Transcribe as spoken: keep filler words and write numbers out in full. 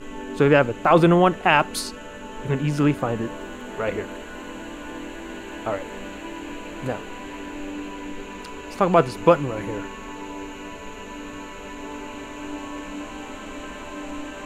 So if you have a thousand and one apps, you can easily find it right here. All right. Now, let's talk about this button right here.